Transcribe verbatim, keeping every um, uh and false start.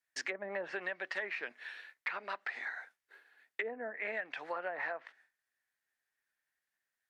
He's giving us an invitation. Come up here. Enter into what I have